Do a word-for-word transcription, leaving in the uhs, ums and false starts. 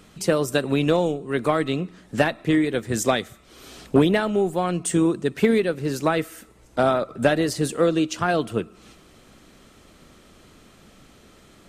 Details that we know regarding that period of his life. We now move on to the period of his life, uh, that is his early childhood.